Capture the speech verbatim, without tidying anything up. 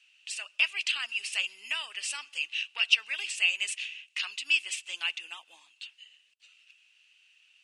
So every time you say no to something, what you're really saying is, come to me, this thing I do not want.